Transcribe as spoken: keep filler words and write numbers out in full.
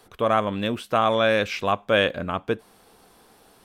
ktorá vám neustále šlape na pet